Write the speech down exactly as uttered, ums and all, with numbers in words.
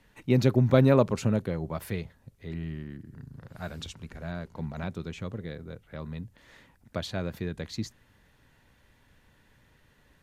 I ens acompanya la persona que ho va fer. Ell ara ens explicarà com va anar tot això, perquè realment passar de fer de taxista